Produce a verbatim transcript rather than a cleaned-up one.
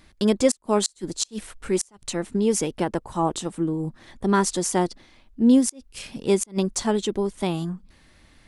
In a discourse to the chief preceptor of music at the court of Lu, the master said, "Music is an intelligible thing.